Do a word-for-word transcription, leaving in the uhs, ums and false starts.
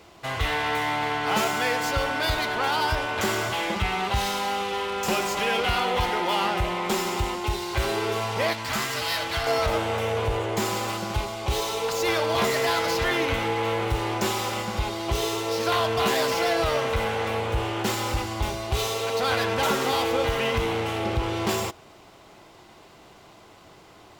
I've made so many cry, but still I wonder why. Here comes a little girl, I see her walking down the street. She's all by herself, I'm trying to knock off her feet.